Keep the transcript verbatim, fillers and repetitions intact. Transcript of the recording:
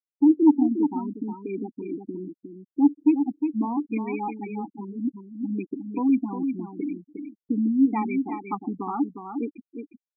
Sometimes about the favorite places, just pick a small area at your own home and make it fully balanced. To me, that is a coffee bar.